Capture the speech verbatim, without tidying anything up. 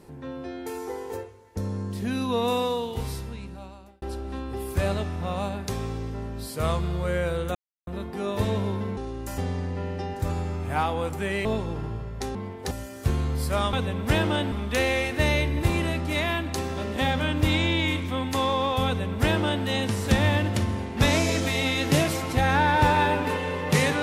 Two old sweethearts that fell apart somewhere long ago. How were they? Somewhere than Remon Day they meet again, but never need for more than reminiscing. Maybe this time